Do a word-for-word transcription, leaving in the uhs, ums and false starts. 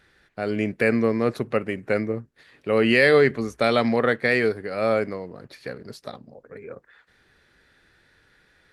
al Nintendo, ¿no? El Super Nintendo. Luego llego y pues está la morra acá y yo dije, ay, no manches, ya vino esta morra. Y yo,